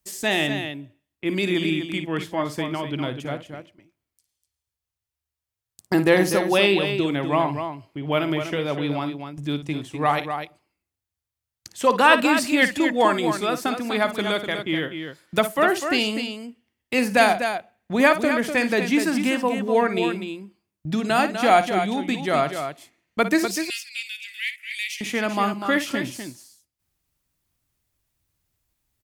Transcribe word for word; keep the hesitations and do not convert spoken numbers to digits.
sin, immediately people respond and say, no, do not judge me. And there's, and there's a way, a way of doing of it wrong. wrong. We want to make sure that we want to do things right. right. So God so gives God here two warnings. So that's something we have to look at here. The first thing is that we have to understand that Jesus gave a warning. Do not judge or you will be judged. But this is in a direct relationship among Christians.